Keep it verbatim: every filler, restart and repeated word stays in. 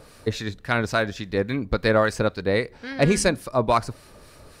if she kind of decided she didn't, but they'd already set up the date. Mm. And he sent a box of